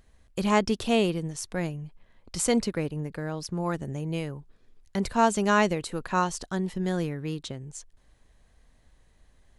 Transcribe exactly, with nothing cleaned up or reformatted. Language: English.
It had decayed in the spring, disintegrating the girls more than they knew, and causing either to accost unfamiliar regions.